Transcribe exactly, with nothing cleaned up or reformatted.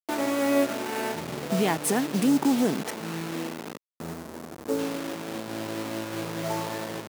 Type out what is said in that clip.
Viață din cuvânt.